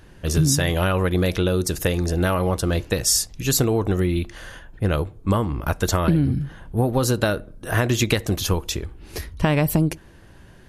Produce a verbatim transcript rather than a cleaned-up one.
Is it mm. saying, I already make loads of things and now I want to make this? You're just an ordinary, you know, mum at the time. Mm. What was it that, how did you get them to talk to you? Tag, I think